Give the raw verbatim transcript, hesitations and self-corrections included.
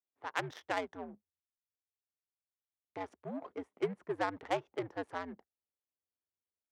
Veranstaltung. Das Buch ist insgesamt recht interessant.